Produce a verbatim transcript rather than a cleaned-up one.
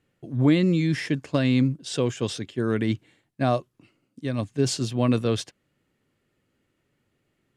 when you should claim Social Security. Now, you know, this is one of those